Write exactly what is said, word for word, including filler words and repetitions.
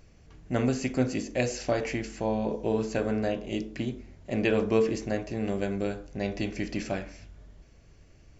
Number sequence IS S five three four O seven nine eight P and Date of birth IS nineteen November nineteen fifty five